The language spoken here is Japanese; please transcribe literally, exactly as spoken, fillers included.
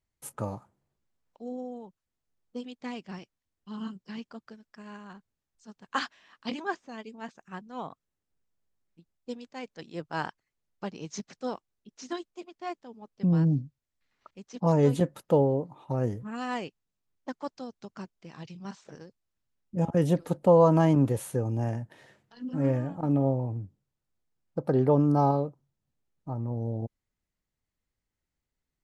すか？おお、でみたい外、あー、外国か。そうだ。あ、あります、あります。あの、行ってみたいといえば、やっぱりエジプト、一度行ってみたいと思ってます。うん。エジプあ、エトい、ジプト、はい。はい。行ったこととかってあります？いや、エジプトはないんですよね。あええ、あー、の、やっぱりいろんな、あの、